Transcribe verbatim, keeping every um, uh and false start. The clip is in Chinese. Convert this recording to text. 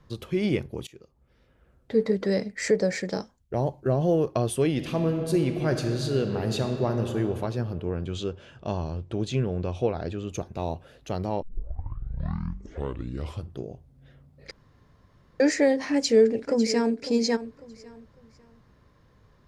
是推演过去的。对对对，是的，是的。然后，然后呃，所以他们这一块其实是蛮相关的，所以我发现很多人就是呃读金融的，后来就是转到转到块的也很多。就是它其实更相偏向